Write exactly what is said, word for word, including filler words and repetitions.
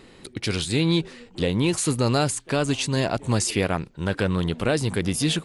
учреждений, для них создана сказочная атмосфера. Накануне праздника детишек